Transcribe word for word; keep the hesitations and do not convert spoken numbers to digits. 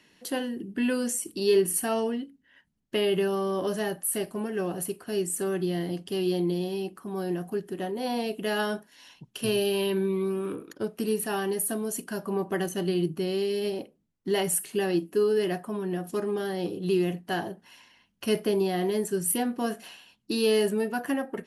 Mucho el blues y el soul, pero, o sea, sé como lo básico de historia, de que viene como de una cultura negra, Ok. que mm, utilizaban esta música como para salir de la esclavitud, era como una forma de libertad que tenían en sus tiempos. Y es muy bacano